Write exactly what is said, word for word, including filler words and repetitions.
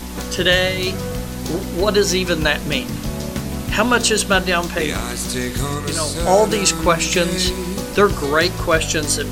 today, what does even that mean? How much is my down payment? You know, all these questions, they're great questions that